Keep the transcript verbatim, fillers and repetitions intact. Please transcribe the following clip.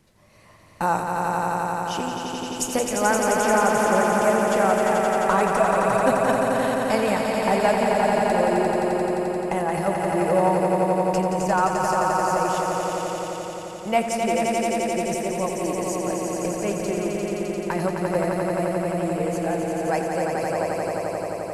Uh, she's taking a lot of my jobs so I can get a job out. I go. Anyhow, I love you, I adore you, and I hope that we all can dissolve this organization next year, because they won't need us, but if they do, I hope we're there for many, many years. I like, like, like, like.